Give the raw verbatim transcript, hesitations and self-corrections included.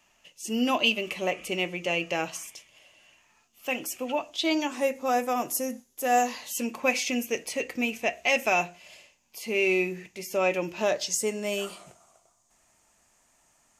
It's not even collecting everyday dust. Thanks for watching. I hope I've answered uh, some questions that took me forever to decide on purchasing the